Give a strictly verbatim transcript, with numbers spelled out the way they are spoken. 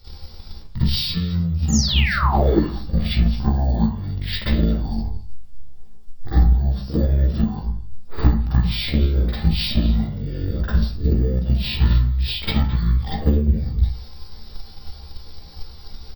It seemed that his wife was a very daughter, and her father had besought his son-in-law to follow the same steady calling.